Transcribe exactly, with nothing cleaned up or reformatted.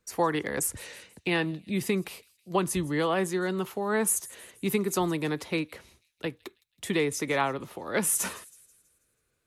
It's forty years. And you think once you realize you're in the forest, you think it's only going to take like two days to get out of the forest.